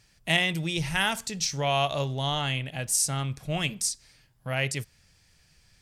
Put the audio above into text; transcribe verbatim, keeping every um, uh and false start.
And we have to draw a line at some point, right? If